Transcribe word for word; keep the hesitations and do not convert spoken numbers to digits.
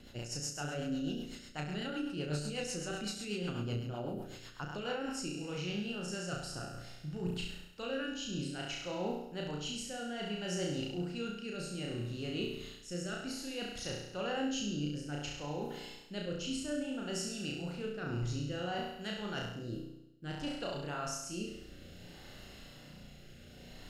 sestavení, tak jmenovitý rozměr se zapisuje jenom jednou a toleranci uložení lze zapsat buď toleranční značkou nebo číselné vymezení úchylky rozměru díry se zapisuje před toleranční značkou nebo číselnými mezními úchylkami hřídele nebo nad ní. Na těchto obrázcích